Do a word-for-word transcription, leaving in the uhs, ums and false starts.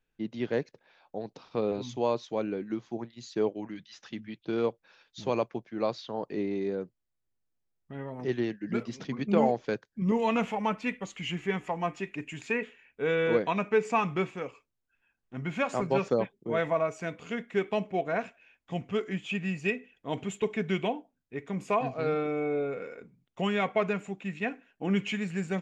et direct entre euh, Mm. soit, soit le, le fournisseur ou le distributeur, soit la population et, euh, Ouais, voilà. et les- le, le Le- distributeur, en Nous, fait. nous, en informatique, parce que j'ai fait informatique et tu sais, euh, Ouais, on appelle ça un buffer. Un buffer, un c'est-à-dire, buffer, c'est- ouais, ouais, voilà, c'est un truc euh, temporaire qu'on peut utiliser, on peut stocker dedans, et comme ça, Mhm. euh, quand il n'y a pas d'info qui vient, on utilise les